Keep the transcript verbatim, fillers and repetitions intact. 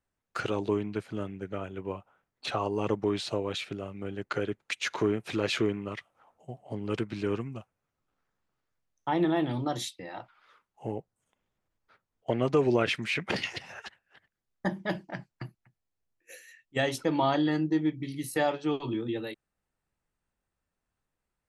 Kral oyunda filandı galiba. Çağlar Boyu Savaş filan, böyle garip küçük oyun, flash oyunlar. O- onları biliyorum da. Aynen aynen onlar işte ya. O ona da bulaşmışım. Ya işte mahallende bir bilgisayarcı oluyor ya da